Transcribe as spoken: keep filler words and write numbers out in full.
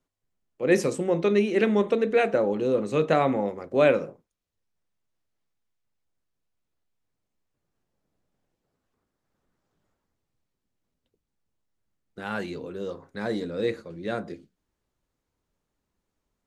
Por eso, es un montón de, gui- era un montón de plata, boludo. Nosotros estábamos, me acuerdo. Nadie, boludo. Nadie lo deja, olvídate.